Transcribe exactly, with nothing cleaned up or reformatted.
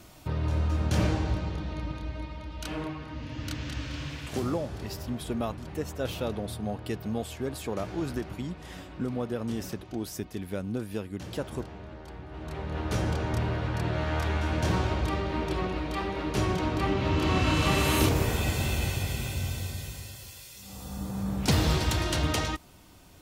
Trop lent, estime ce mardi Testachat dans son enquête mensuelle sur la hausse des prix. Le mois dernier, cette hausse s'est élevée à neuf virgule quatre pour cent.